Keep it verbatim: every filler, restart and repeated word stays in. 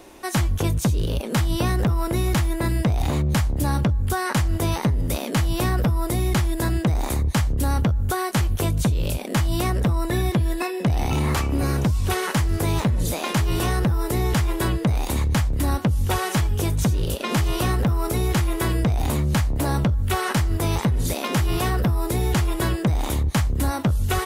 아쉽겠지 미안 오늘은 안돼 나 바빠 안돼 안돼 미안 오늘은 안돼 나 바빠 죽겠지 미안 오늘은 안돼 나 바빠 안돼 안돼 미안 오늘은 안돼 나 바빠 죽겠지 미안 오늘은 안돼 나 바빠 안돼 안돼 미안 오늘은 안돼 나 바빠